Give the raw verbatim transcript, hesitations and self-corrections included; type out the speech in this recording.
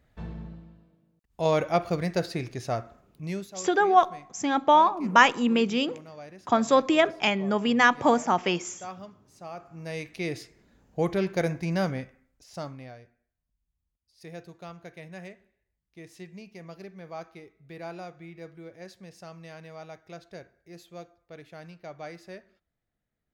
और अब खबरें तफसील के साथ। Student Walk Singapore by Imaging Consortium and Novena Post Office। ताहम सात नए केस होटल करंटीना में सामने आए। सेहत हुकाम का कहना है कि सिडनी के मगरिब में वाक़े बिराला बी डब्ल्यू एस में सामने आने वाला क्लस्टर इस वक्त परेशानी का बाइस है